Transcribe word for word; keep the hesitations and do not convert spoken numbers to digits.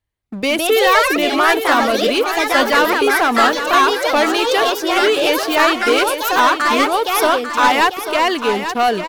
बेसी रास निर्माण सामग्री, सजावटी सामान आ फर्नीचर पूर्वी एशियाई देश आ यूरोप सँ आयात कयल गेल छल।